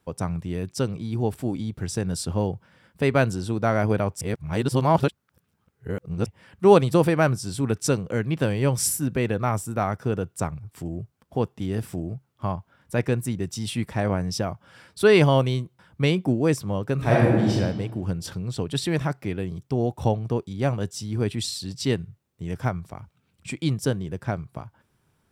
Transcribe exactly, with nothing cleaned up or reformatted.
涨跌正一或负一 percent 的时候，费半指数大概会到买的时候，如果你做费半指数的正二，你等于用四倍的纳斯达克的涨幅或跌幅，哦，在跟自己的积蓄开玩笑。所以，哦，你美股为什么跟台股比起来，美股很成熟，就是因为它给了你多空都一样的机会去实践你的看法，去印证你的看法。